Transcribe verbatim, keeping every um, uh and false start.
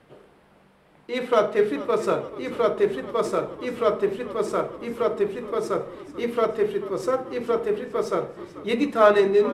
İfrat, tefrit vasat, ifrat, tefrit vasat, ifrat, tefrit vasat, ifrat, tefrit vasat, ifrat, tefrit vasat, ifrat, tefrit vasat. Yedi tanenin